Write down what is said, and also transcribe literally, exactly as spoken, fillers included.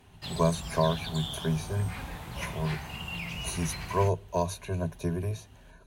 was charged with treason for his pro-Austrian activities,